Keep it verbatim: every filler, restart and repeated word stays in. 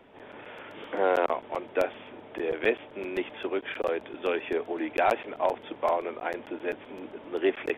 äh, und dass der Westen nicht zurückscheut, solche Oligarchen aufzubauen und einzusetzen, reflektiert